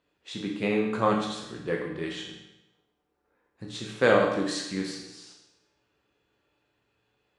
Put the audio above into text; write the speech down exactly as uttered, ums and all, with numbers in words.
She became conscious of her degradation, and she fell to excuses.